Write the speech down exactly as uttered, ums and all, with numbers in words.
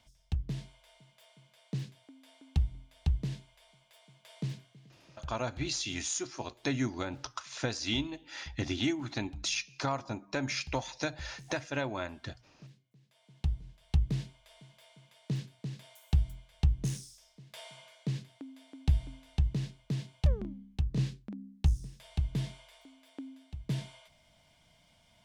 Aqrab-is yessufeɣ-d tayuga n tqeffazin d yiwet n tcekkart tamecṭuḥt tafrawant.